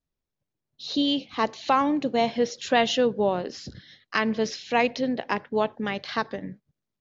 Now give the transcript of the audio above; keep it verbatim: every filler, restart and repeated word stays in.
He had found where his treasure was, and was frightened at what might happen.